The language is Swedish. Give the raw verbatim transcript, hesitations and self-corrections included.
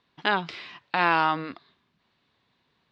Ja. Um,